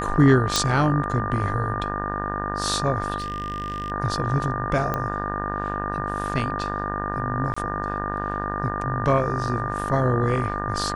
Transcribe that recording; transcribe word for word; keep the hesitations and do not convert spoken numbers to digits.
queer sound could be heard, soft as a little bell, and faint and muffled, like the buzz of a faraway mosquito.